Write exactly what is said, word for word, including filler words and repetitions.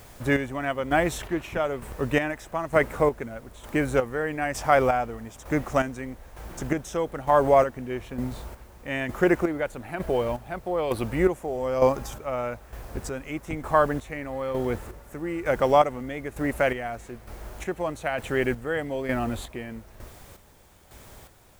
Do is you want to have a nice good shot of organic sponified coconut, which gives a very nice high lather and it's good cleansing. It's a good soap in hard water conditions. And critically, we got some hemp oil. Hemp oil is a beautiful oil. It's uh, it's an eighteen carbon chain oil with three like a lot of omega three fatty acid, triple unsaturated, very emollient on the skin.